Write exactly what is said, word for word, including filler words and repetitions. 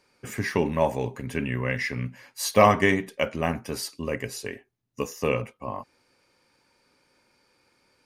Official novel continuation Stargate Atlantis Legacy: The Third Part.